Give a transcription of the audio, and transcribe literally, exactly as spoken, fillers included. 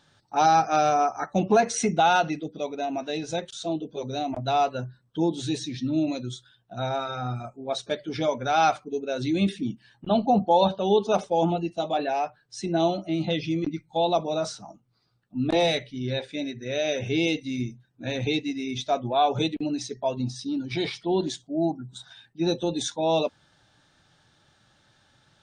a, a, a complexidade do programa, da execução do programa, dada todos esses números, a, o aspecto geográfico do Brasil, enfim, não comporta outra forma de trabalhar senão em regime de colaboração. M E C, F N D E, rede, né, rede estadual, rede municipal de ensino, gestores públicos, diretor de escola,